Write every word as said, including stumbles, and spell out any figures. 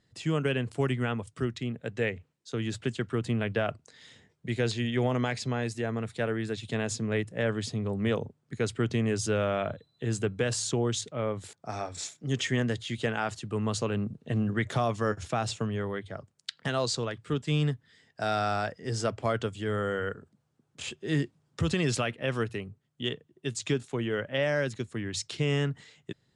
two hundred forty grams of protein a day. So you split your protein like that because you, you want to maximize the amount of calories that you can assimilate every single meal, because protein is uh, is the best source of, of nutrient that you can have to build muscle and, and recover fast from your workout. And also like protein uh, is a part of your... It, protein is like everything. It's good for your hair. It's good for your skin. It,